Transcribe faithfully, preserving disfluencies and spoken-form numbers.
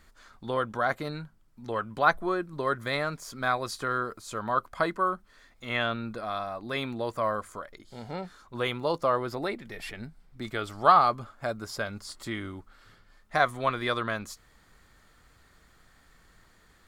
Lord Bracken, Lord Blackwood, Lord Vance, Mallister, Sir Mark Piper, and uh, Lame Lothar Frey. Mm-hmm. Lame Lothar was a late addition because Robb had the sense to have one of the other men